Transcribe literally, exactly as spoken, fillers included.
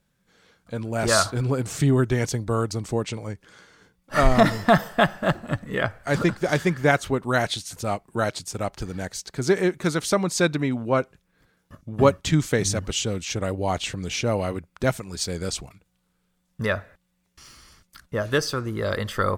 and less yeah. and, and fewer dancing birds, unfortunately. Um, yeah, I think th- I think that's what ratchets it up ratchets it up to the next. Because because if someone said to me what what Two-Face episodes should I watch from the show, I would definitely say this one. Yeah, yeah, this or the uh, intro